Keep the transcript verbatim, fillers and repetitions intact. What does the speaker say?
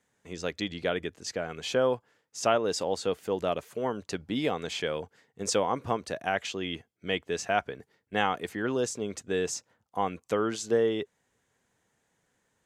He's like, dude, you got to get this guy on the show. Silas also filled out a form to be on the show, and so I'm pumped to actually make this happen. Now, if you're listening to this on Thursday,